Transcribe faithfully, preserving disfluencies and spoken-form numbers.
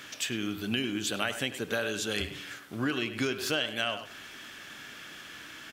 to the news, and I think that that is a really good thing. Now,